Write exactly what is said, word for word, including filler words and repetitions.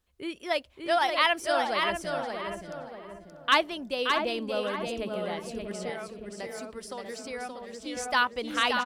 Like, they're like, Adam Silver's like, Adam Silver's like, listen. I think Dave, I Dame Lillard is taking that super serum, that super soldier serum. He's stopping high